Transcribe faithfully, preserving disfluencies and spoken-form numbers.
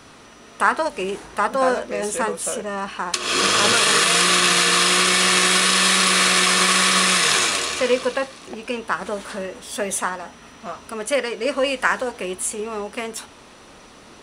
打到给打到连上去了哈。即係你覺得已經打到佢碎晒啦，咁咪即係你你可以打多幾次，因為我驚。